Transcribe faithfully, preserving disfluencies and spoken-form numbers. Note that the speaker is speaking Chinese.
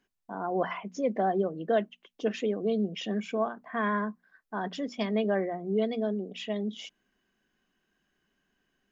呃，我还记得有一个，就是有个女生说，她呃之前那个人约那个女生去。